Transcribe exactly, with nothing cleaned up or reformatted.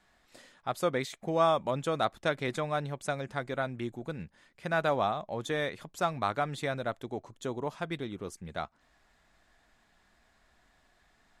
앞서 멕시코와 먼저 나프타 개정안 협상을 타결한 미국은 캐나다와 어제 협상 마감 시한을 앞두고 극적으로 합의를 이뤘습니다.